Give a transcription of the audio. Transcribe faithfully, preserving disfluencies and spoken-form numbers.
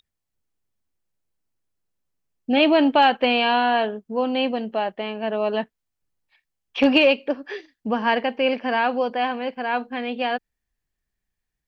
नहीं बन पाते हैं यार, वो नहीं बन पाते हैं घर वाला। क्योंकि एक तो बाहर का तेल खराब होता है, हमें खराब खाने की आदत।